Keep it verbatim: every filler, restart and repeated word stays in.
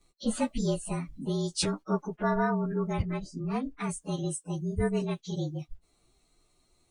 Esa pieza, de hecho, ocupaba un lugar marginal hasta el estallido de la querella.